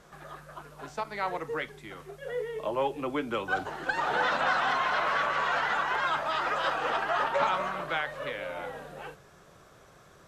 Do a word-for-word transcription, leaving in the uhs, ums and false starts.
There's something I want to break to you. I'll open the window, then. Come back here.